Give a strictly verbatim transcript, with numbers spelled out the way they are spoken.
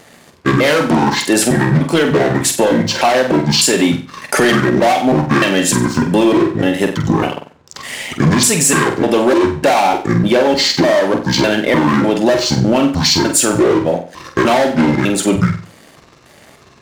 An airburst is when a nuclear bomb explodes high above the city, creating a lot more damage than if it blew up when it hit the ground. In this example, the red dot and yellow star represent an area with less than one percent survival, and all buildings would